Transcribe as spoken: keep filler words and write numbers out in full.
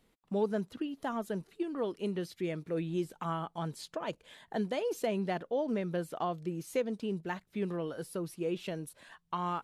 More than three thousand funeral industry employees are on strike, and they're saying that all members of the seventeen black funeral associations are